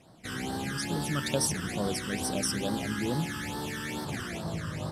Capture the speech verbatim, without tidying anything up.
Das muss ich mal testen, bevor wir jetzt gleich das erste Rennen angehen.